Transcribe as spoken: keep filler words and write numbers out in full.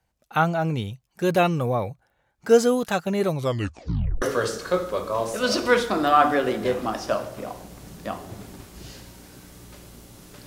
आं आंनि गोदान न'आव गोजौ थाखोनि रंजानायखौ First cookbook also. It was the first one that I really did myself, yeah. Yeah.